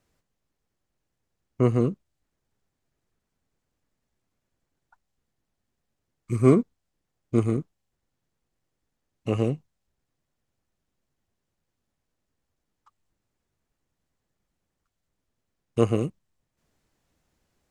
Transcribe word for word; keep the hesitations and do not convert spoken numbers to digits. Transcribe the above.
Hı hı. Hı hı. Hı hı. Hı hı. Hı hı.